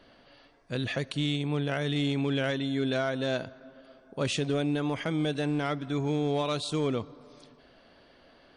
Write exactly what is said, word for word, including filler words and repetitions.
الحكيم العليم العلي الأعلى، وأشهد أن محمدًا عبده ورسوله